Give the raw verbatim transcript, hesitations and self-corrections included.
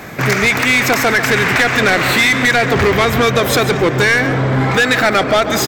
Τη νίκη ήσασταν εξαιρετικοί από την αρχή, πήρα το προβάδισμα, δεν το αφήσατε ποτέ, δεν είχαν απάντηση.